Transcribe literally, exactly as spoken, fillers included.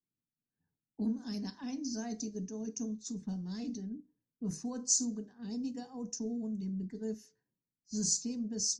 Um eine einseitige Deutung zu vermeiden, bevorzugen einige Autoren den Begriff "Systembesparer".